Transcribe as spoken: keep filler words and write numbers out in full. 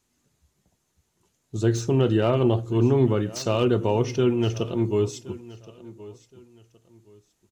Sechshundert Jahre nach Gründung war die Zahl der Baustellen in der Stadt am größten.